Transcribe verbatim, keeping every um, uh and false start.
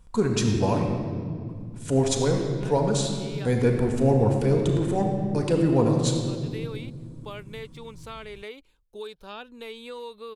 Couldn't you lie? Forswear, promise, and then perform or fail to perform like everyone else?